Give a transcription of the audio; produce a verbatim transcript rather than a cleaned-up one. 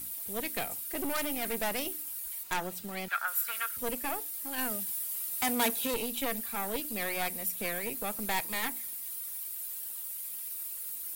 Politico. Good morning, everybody. Alice Miranda-Alcina, Politico. Hello. And my K H N colleague, Mary Agnes Carey. Welcome back, Mac.